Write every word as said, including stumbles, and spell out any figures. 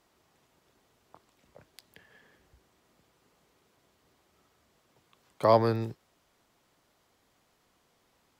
Common